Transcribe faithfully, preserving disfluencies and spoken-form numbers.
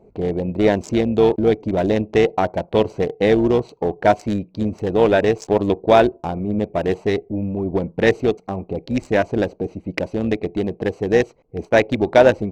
que vendrían siendo lo equivalente a catorce euros o casi quince dólares, por lo cual a mí me parece un muy buen precio, aunque aquí se hace la especificación de que tiene tres C Ds, está equivocada,